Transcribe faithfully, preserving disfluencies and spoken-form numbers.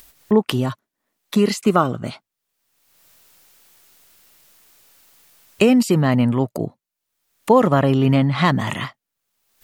Lukija Kirsti Valve. Ensimmäinen luku. Porvarillinen hämärä.